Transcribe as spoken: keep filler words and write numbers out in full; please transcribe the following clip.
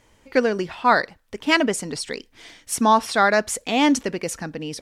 particularly hard, the cannabis industry. Small startups and the biggest companies